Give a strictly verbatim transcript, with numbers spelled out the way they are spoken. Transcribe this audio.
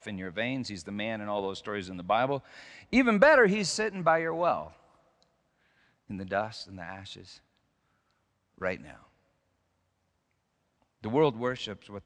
in your veins. He's the man in all those stories in the Bible. Even better, he's sitting by your well in the dust and the ashes right now. The world worships what